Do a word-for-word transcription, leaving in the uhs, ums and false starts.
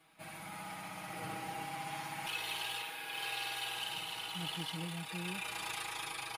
चले जाते हुए